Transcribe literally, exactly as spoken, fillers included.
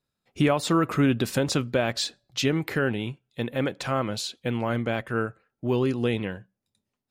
He also recruited defensive backs Jim Kearney and Emmett Thomas and linebacker Willie Lanier.